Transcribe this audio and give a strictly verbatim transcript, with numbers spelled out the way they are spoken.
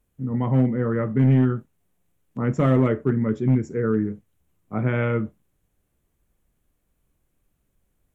you know, my home area. I've been here my entire life pretty much in this area. I have